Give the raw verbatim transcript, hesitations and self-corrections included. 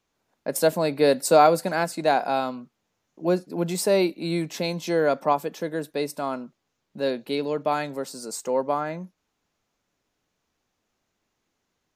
It's definitely good. So I was going to ask you that. Um, was would you say you change your uh, profit triggers based on the Gaylord buying versus a store buying?